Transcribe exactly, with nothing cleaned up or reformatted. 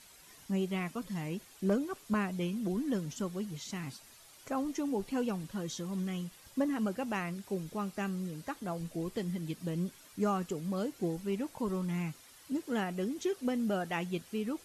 Ngoài ra có thể lớn gấp ba đến bốn lần so với dịch SARS. Trong chuyên mục Theo dòng thời sự hôm nay, Minh Hà mời các bạn cùng quan tâm những tác động của tình hình dịch bệnh do chủng mới của virus corona, nhất là đứng trước bên bờ đại dịch virus